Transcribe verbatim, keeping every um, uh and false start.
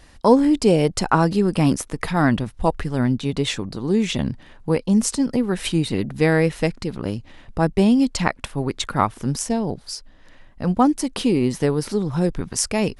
All who dared to argue against the current of popular and judicial delusion were instantly refuted very effectively by being attacked for witchcraft themselves, and once accused there was little hope of escape.